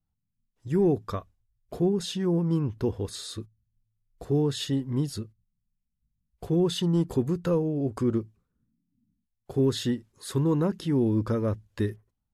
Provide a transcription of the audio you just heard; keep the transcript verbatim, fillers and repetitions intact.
陽花、孔子を民と欲す。孔子水。孔子に子豚を送る。孔子、その亡きを伺って、